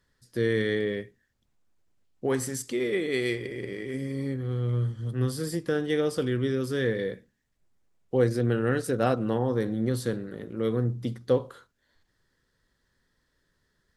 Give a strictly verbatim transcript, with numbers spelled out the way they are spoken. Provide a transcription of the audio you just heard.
Este, pues es que eh, no sé si te han llegado a salir videos de, pues de menores de edad, ¿no? De niños en, en- luego en TikTok.